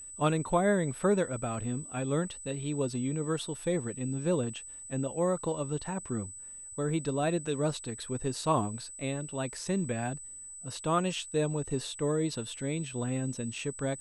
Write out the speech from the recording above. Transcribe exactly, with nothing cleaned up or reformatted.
On inquiring further about him, I learnt that he was a universal favorite in the village and the oracle of the tap-room, where he delighted the rustics with his songs, and, like Sinbad, astonished them with his stories of strange lands and shipwreck